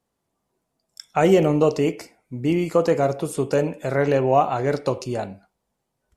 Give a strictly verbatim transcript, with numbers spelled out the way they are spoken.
Haien ondotik, bi bikotek hartu zuten erreleboa agertokian.